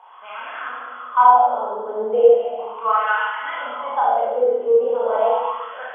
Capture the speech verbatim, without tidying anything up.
हम मंदिर गुरुद्वारा है ना, इनसे संबंधित जो भी हमारे